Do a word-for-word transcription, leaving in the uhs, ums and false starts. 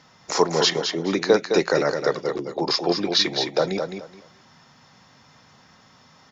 Formació pública té caràcter de concurs públic simultani